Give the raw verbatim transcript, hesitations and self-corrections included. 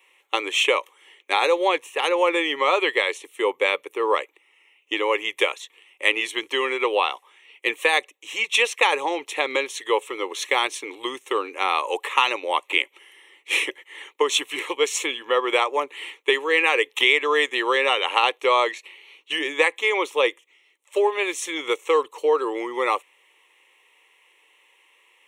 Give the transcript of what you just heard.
on the show. Now, I don't want I don't want any of my other guys to feel bad, but they're right. You know what? He does. And he's been doing it a while. In fact, he just got home ten minutes ago from the Wisconsin Lutheran uh, Oconomowoc game. But if you listen, you remember that one? They ran out of Gatorade. They ran out of hot dogs. You, that game was like four minutes into the third quarter when we went off.